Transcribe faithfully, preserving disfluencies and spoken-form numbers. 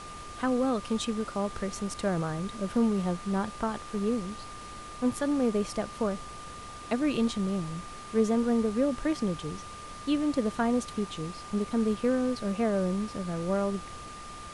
How well can she recall persons to our mind, of whom we have not thought for years, when suddenly they step forth, every inch a man, resembling the real personages, even to the finest features, and become the heroes or heroines of our world